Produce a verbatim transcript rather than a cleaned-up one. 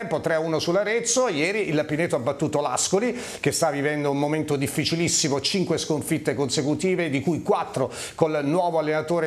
tre a uno sull'Arezzo. Ieri il Pineto ha battuto l'Ascoli, che sta vivendo un momento difficilissimo, cinque sconfitte consecutive, di cui quattro col nuovo allenatore